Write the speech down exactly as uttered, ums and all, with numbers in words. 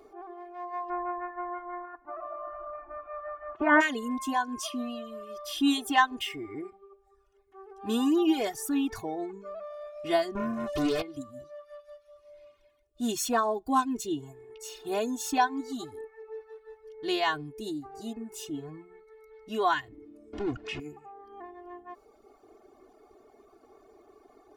嘉陵江曲曲江池，明月虽同人别离。一宵光景前相忆，两地阴晴远不知。